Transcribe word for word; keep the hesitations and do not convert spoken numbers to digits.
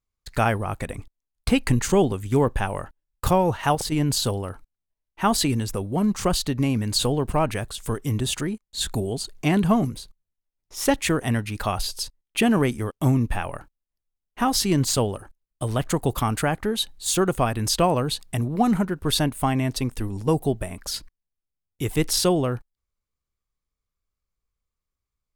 skyrocketing. Take control of your power. Call Halcyon Solar. Halcyon is the one trusted name in solar projects for industry, schools, and homes. Set your energy costs. Generate your own power. Halcyon Solar. Electrical contractors, certified installers, and one hundred percent financing through local banks. If it's solar,